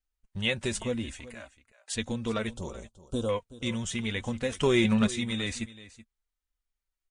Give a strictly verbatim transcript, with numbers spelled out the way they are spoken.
Niente squalifica. Secondo la Rettore, però, in un simile contesto e in una simile situazione